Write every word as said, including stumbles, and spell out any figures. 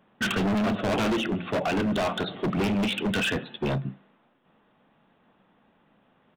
Anstrengung erforderlich und vor allem darf das Problem nicht unterschätzt werden.